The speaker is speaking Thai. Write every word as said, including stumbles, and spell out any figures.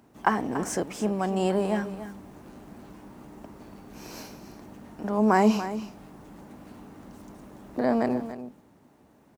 อ่านหนังสือพิมพ์วันนี้หรือยังรู้ไหมเรื่องนั้น